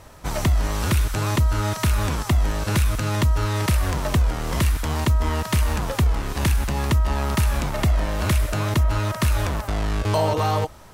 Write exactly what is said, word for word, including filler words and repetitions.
All I